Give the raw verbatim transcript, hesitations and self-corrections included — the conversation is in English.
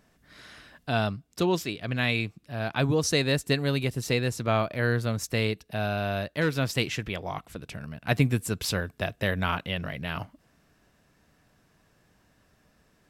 Um, so we'll see. I mean, I uh, I will say this. Didn't really get to say this about Arizona State. Uh, Arizona State should be a lock for the tournament. I think that's absurd that they're not in right now.